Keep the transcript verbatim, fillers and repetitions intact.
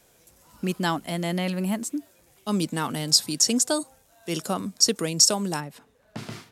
Mit navn er Nanna Elving Hansen. Og mit navn er Anne-Sophie Tingsted. Velkommen til Brainstorm Live.